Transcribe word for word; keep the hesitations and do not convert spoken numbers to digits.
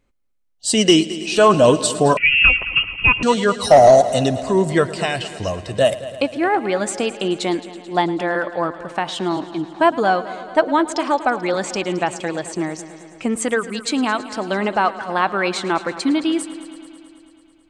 See the show notes for your call and improve your cash flow today. If you're a real estate agent, lender, or professional in Pueblo that wants to help our real estate investor listeners, consider reaching out to learn about collaboration opportunities